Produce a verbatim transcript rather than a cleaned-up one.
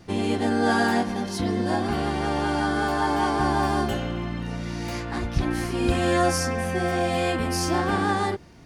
Living life after love, I can feel something inside.